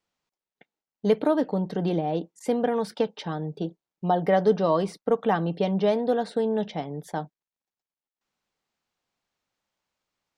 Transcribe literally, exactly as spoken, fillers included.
Le prove contro di lei sembrano schiaccianti, malgrado Joyce proclami piangendo la sua innocenza.